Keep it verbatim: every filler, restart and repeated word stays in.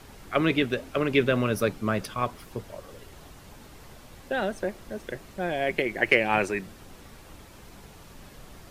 I'm gonna give the I'm gonna give them one as like my top football related. No, that's fair. That's fair. I, I can't I can't honestly